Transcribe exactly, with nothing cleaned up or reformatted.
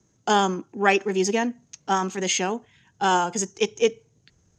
um, write reviews again um, for this show because uh, it, it, it